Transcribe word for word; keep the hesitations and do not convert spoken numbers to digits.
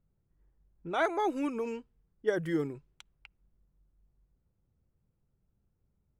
nine mo ho num yɛ aduonu.